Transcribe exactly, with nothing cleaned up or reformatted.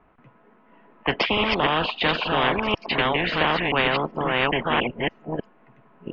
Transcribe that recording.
The team lost just once to New South Wales away.